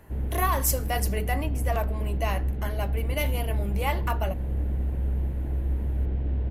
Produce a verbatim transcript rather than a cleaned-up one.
Els soldats britànics de la comunitat en la Primera Guerra Mundial a Palestina.